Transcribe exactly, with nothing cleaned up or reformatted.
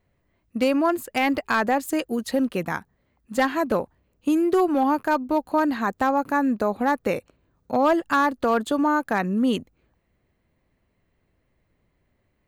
demons and ᱟᱫᱟᱨᱥ ᱮ ᱩᱪᱷᱟᱹᱱ ᱠᱮᱫᱟ, ᱡᱟᱸᱦᱟ ᱫᱚ ᱦᱤᱱᱫᱩ ᱢᱚᱦᱟᱠᱟᱵᱽᱵᱚ ᱠᱷᱚᱱ ᱦᱟᱛᱟᱣ ᱟᱠᱟᱱ ᱫᱚᱦᱲᱟ ᱛᱮ ᱚᱞ ᱟᱨ ᱛᱚᱨᱡᱚᱢᱟ ᱟᱠᱟᱱ ᱢᱤᱫ